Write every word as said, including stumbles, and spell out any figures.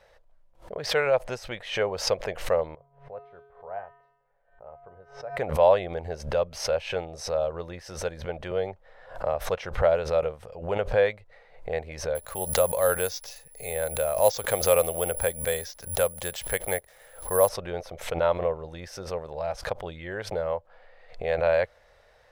We started off this week's show with something from Fletcher Pratt, uh, from his second volume in his Dub Sessions uh, releases that he's been doing. Uh, Fletcher Pratt is out of Winnipeg, and he's a cool dub artist, and uh, also comes out on the Winnipeg-based Dub Ditch Picnic, who are also doing some phenomenal releases over the last couple of years now. And I